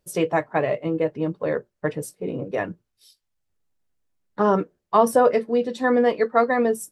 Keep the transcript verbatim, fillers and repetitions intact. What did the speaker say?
state that credit and get the employer participating again. Um, also, if we determine that your program is